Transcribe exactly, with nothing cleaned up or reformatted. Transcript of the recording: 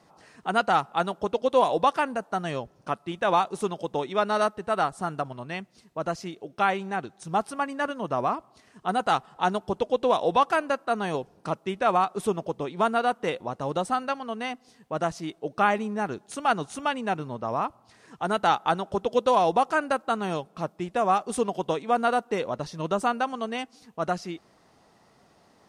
あなた、あのことことはおバカンだったのよ。買っていたわ。嘘のことを言わなだってたださんだものね。私、お買いになる。つまつまになるのだわ。あなた、あのことことはおバカンだったのよ。買っていたわ。嘘のことを言わなだってわたおださんだものね。私、お帰りになる。妻の妻になるのだわ。あなた、あのことことはおバカンだったのよ。買っていたわ。嘘のことを言わなだって私のおださんだものね。私、